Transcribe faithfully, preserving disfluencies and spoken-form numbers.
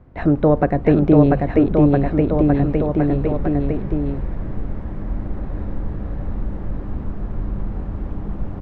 ทำตัวปกติดีปกติดีปกติดีปกติดีปกติดี